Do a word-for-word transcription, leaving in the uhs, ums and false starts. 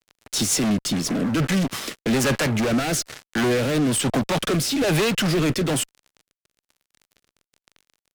l'antisémitisme. Depuis les attaques du Hamas, le R N se comporte comme s'il avait toujours été dans son